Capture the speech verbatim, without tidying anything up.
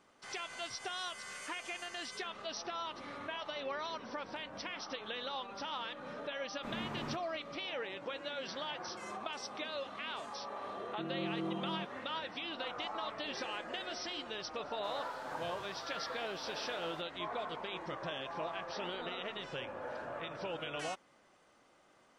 Jumped the start. Häkkinen has jumped the start. Now they were on for a fantastically long time. There is a mandatory period when those lights must go out. And they, in my, my view, they did not do so. I've never seen this before. Well, this just goes to show that you've got to be prepared for absolutely anything in Formula One.